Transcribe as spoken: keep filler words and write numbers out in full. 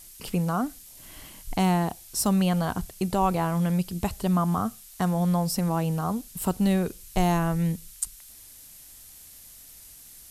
kvinna eh, som menar att idag är hon en mycket bättre mamma än vad hon någonsin var innan. För att nu eh,